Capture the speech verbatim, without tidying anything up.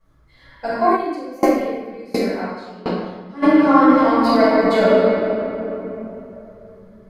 According to executive producer Al Jean, Pinecon helped write the joke.